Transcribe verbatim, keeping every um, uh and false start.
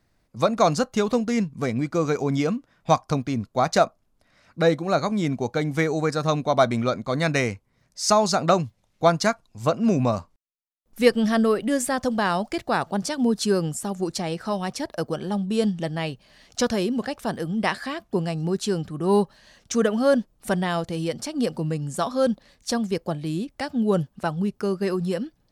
Vẫn còn rất thiếu thông tin về nguy cơ gây ô nhiễm hoặc thông tin quá chậm. Đây cũng là góc nhìn của kênh vê o vê Giao thông qua bài bình luận có nhan đề "Sau rạng đông, quan trắc vẫn mù mờ". Việc Hà Nội đưa ra thông báo kết quả quan trắc môi trường sau vụ cháy kho hóa chất ở quận Long Biên lần này cho thấy một cách phản ứng đã khác của ngành môi trường thủ đô, chủ động hơn, phần nào thể hiện trách nhiệm của mình rõ hơn trong việc quản lý các nguồn và nguy cơ gây ô nhiễm.